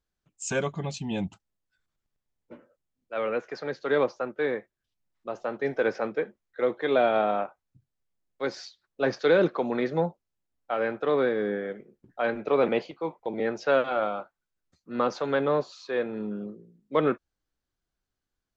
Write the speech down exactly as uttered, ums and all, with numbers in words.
Cero conocimiento. La verdad es que es una historia bastante, bastante interesante. Creo que la, pues, la historia del comunismo adentro de, adentro de México comienza más o menos en, bueno,